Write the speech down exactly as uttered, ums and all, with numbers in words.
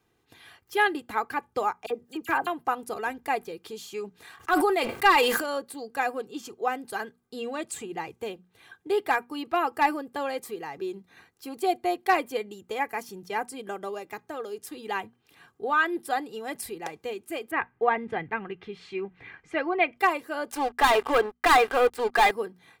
正日头较大的日头，拢帮助咱钙质吸收。啊，阮的钙好注钙粉，伊是完全养在喙内底。你甲规包钙粉倒咧喙内面，就这底钙质二滴啊，甲新正水落落的，甲倒落去喙内，完全养在喙内底，这才完全当互你吸收。所以阮的钙好注钙粉，钙好注钙粉。